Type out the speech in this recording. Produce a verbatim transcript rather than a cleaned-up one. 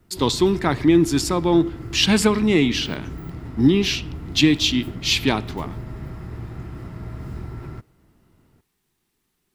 w stosunkach między sobą przezorniejsze niż dzieci światła.